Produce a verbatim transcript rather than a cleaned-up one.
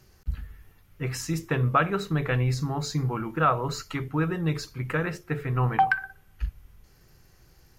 Existen varios mecanismos involucrados que pueden explicar este fenómeno.